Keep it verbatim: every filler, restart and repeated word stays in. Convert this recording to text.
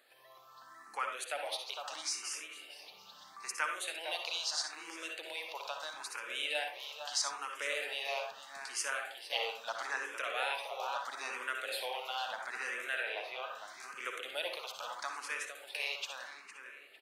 Cuando estamos en crisis, estamos en una crisis, en un momento muy importante de nuestra vida, quizá una pérdida, quizá eh, la pérdida de un trabajo, la pérdida de una persona, la pérdida de una relación, y lo primero que nos preguntamos es, ¿qué he hecho de mí?